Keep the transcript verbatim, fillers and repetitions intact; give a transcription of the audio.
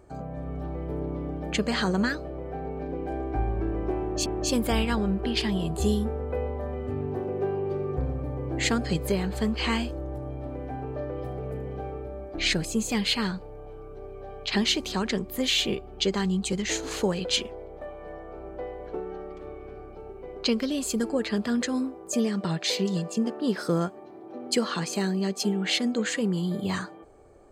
准备好了吗？现在让我们闭上眼睛，双腿自然分开，手心向上，尝试调整姿势，直到您觉得舒服为止。整个练习的过程当中，尽量保持眼睛的闭合，就好像要进入深度睡眠一样，